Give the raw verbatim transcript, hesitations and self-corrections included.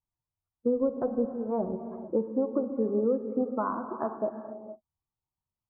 We would appreciate if you contribute feedback at the